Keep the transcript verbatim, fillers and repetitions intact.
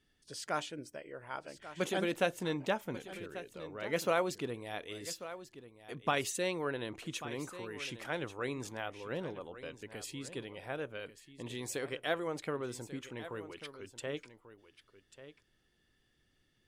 discussions that you're having. But, but it's, that's an indefinite but, period, that's though, an right? I guess what I was getting at is, I guess what I was getting at by is, saying we're in an impeachment inquiry, she kind of reins Nadler in a little bit because he's getting ahead of it. And she can say, okay, everyone's covered by this impeachment inquiry, which could take